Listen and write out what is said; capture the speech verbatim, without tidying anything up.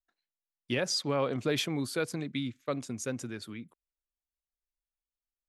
Yes, well, inflation will certainly be front and center this week.